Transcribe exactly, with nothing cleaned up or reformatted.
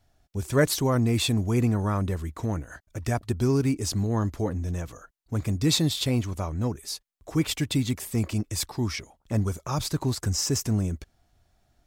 With threats to our nation waiting around every corner, adaptability is more important than ever. When conditions change without notice, quick strategic thinking is crucial. And with obstacles consistently impending,